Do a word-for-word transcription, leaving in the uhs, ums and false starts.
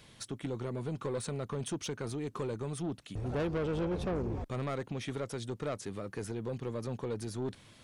Stukilogramowym kolosem na końcu przekazuje kolegom z łódki. Daj Boże, że wyciągnie. Pan Marek musi wracać do pracy. Walkę z rybą prowadzą koledzy z łódki.